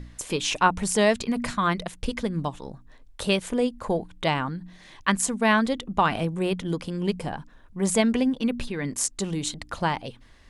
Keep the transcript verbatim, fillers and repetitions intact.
Fish are preserved in a kind of pickling bottle, carefully corked down and surrounded by a red-looking liquor resembling in appearance diluted clay.